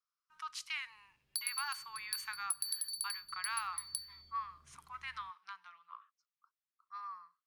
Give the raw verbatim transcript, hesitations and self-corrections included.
ト地点ではそういう差があるから、うん、そこでのなんだろうな、うん